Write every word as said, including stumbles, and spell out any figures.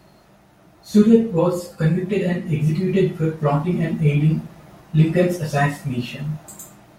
Surratt was convicted and executed for plotting and aiding Lincoln's assassination.